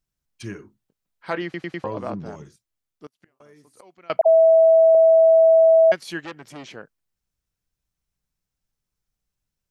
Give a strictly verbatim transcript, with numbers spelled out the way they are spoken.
two. How do you feel Girls about that? Boys. Let's be honest. Let's open up. You're getting a t-shirt.